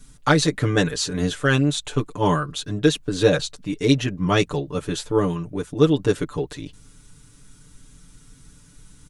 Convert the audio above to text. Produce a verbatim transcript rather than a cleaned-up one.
Isaac Comnenus and his friends took arms and dispossessed the aged Michael of his throne with little difficulty.